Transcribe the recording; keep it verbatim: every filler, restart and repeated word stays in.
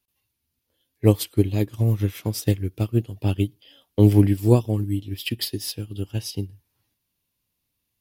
Lorsque Lagrange Chancel parut dans Paris, on voulut voir en lui le successeur de Racine.